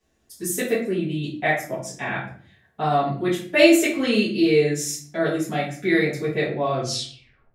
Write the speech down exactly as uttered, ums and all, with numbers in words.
specifically the Xbox app, um, which basically is, or at least my experience with it was,